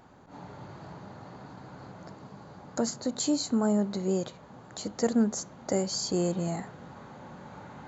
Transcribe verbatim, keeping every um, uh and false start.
постучись в мою дверь четырнадцатая серия